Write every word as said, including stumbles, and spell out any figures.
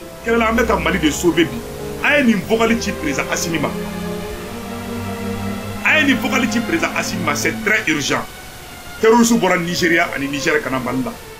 Quelle est la mettre Mali de sauver bi? Aïe ni vocalité président Assimima. Aïe ni vocalité président Assimima, c'est très urgent. Terrorisme pour le Nigeria et le Nigeria Kanabanda.